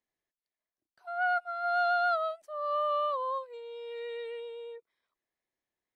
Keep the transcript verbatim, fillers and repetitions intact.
Come on to him,